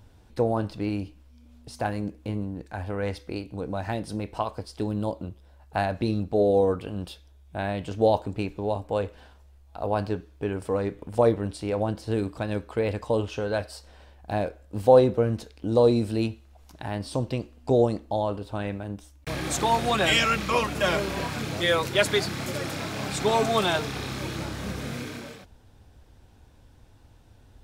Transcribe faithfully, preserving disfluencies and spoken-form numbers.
Don't want to be standing in at a race beating with my hands in my pockets doing nothing, uh, being bored and uh, just walking people walk by. I want a bit of vibrancy. I want to kind of create a culture that's uh, vibrant, lively, and something going all the time. And score one L. Aaron Burton. Yeah, yes, please. Score one L.